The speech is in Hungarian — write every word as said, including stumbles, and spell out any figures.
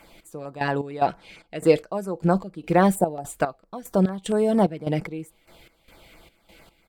szolgálója. Ezért azoknak, akik rászavaztak, azt tanácsolja, ne vegyenek részt